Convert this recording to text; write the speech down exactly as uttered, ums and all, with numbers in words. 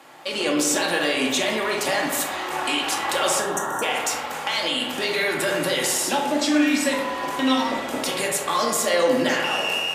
Stadium Saturday, January tenth. It doesn't get any bigger than this. L'opportunity, c'est no. Tickets on sale now.